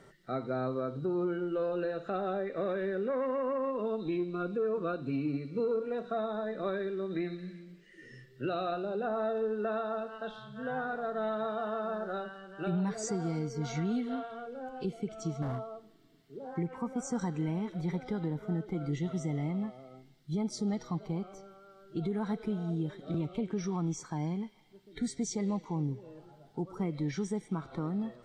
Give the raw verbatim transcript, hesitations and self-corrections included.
הגב הגדול לא לחי אלוהים, הדיבור והדיבור לחי אלוהים. Une Marseillaise juive, effectivement. Le professeur Adler, directeur de la Phonothèque de Jérusalem, vient de se mettre en quête et de leur accueillir il y a quelques jours en Israël, tout spécialement pour nous, auprès de Joseph Marton,